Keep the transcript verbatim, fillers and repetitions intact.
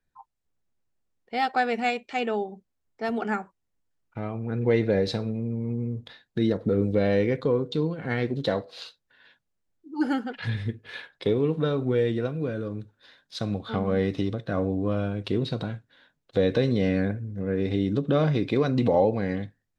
Thế là quay về thay thay đồ ra muộn học. Không, anh quay về xong đi dọc đường về các cô các chú ai cũng chọc. Kiểu lúc đó quê dữ lắm, quê luôn. Xong một Ừ. hồi thì bắt đầu ờ, kiểu sao ta, về tới nhà rồi thì lúc đó thì kiểu anh đi bộ mà,